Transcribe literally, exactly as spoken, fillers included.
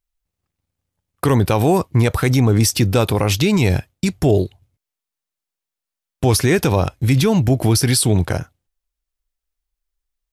Кроме того, необходимо ввести дату рождения и пол. После этого введем буквы с рисунка.